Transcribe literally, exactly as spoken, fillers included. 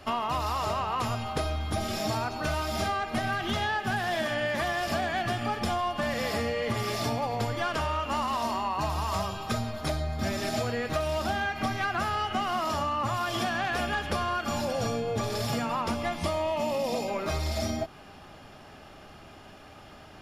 Más blanca que la nieve del puerto de Collarada, el puerto de Collarada y eres más rubia que el sol.